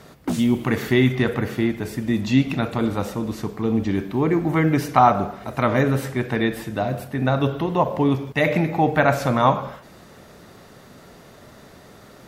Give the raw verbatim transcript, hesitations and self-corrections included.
que o prefeito e a prefeita se dediquem na atualização do seu plano diretor, e o governo do estado, através da Secretaria de Cidades, tem dado todo o apoio técnico operacional